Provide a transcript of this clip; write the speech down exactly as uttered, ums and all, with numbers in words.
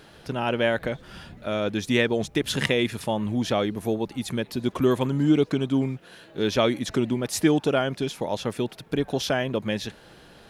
te nadenwerken. Uh, dus die hebben ons tips gegeven van hoe zou je bijvoorbeeld iets met de kleur van de muren kunnen doen. Uh, zou je iets kunnen doen met stilteruimtes voor als er veel te prikkels zijn. Dat mensen